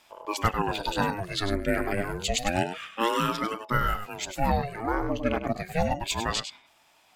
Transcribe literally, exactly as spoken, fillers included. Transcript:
Destacan las otras de las noticias del día de hoy en Sostenible, evidentemente, en función y hablamos de la protección de personas